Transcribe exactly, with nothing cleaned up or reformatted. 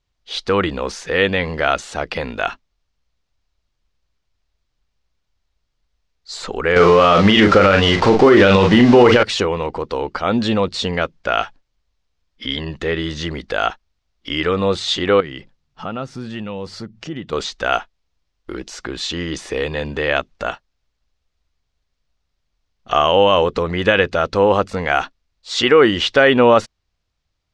一人の青年が叫んだ。それは見るからにここいらの貧乏百姓のことを漢字の違った、インテリじみた、色の白い、鼻筋のすっきりとした、美しい青年であった。青々と乱れた頭髪が白い額の汗